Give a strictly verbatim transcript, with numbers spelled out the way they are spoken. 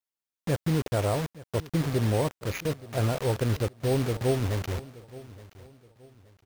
Er findet heraus, dass hinter dem Mord das Chef einer Organisation der Drogenhändler